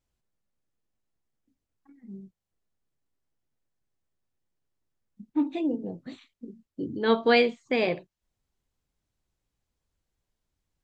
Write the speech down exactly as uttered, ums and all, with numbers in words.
Ay, no, no puede ser.